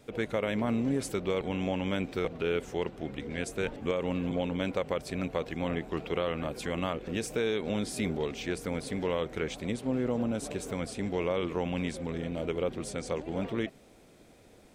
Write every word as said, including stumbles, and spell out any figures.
Pe Caraiman nu este doar un monument de for public, nu este doar un monument aparținând patrimoniului cultural național. Este un simbol și este un simbol al creștinismului românesc, este un simbol al românismului în adevăratul sens al cuvântului.